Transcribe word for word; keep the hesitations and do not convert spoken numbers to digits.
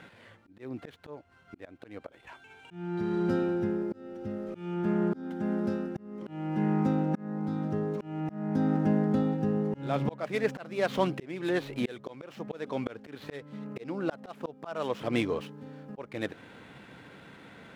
de un texto de Antonio Pereira. Las vocaciones tardías son temibles y el converso puede convertirse en un latazo para los amigos, porque